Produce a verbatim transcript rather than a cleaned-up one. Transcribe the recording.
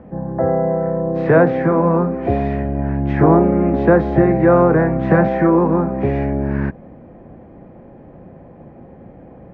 چشوش چون چش یارن چشوش